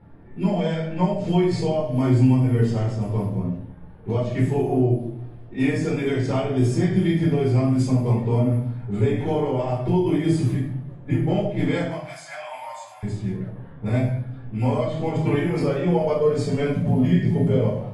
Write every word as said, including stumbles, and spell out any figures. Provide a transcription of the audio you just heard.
Não, é, não foi só mais um aniversário de Santo Antônio. Eu acho que foi o, esse aniversário de cento e vinte e dois anos de Santo Antônio vem coroar tudo isso de, de bom que vem acontecendo no nosso município, né? Nós construímos aí um amadurecimento político, P O